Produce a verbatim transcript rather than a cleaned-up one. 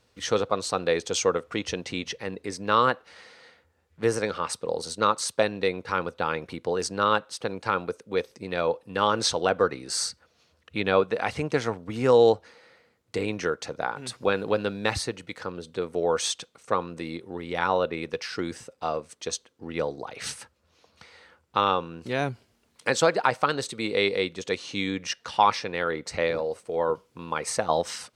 He shows up on Sundays to sort of preach and teach and is not visiting hospitals, is not spending time with dying people, is not spending time with, with you know, non-celebrities. You know, th- I think there's a real danger to that mm. when when the message becomes divorced from the reality, the truth of just real life. Um, yeah. And so I, I find this to be a, a just a huge cautionary tale for myself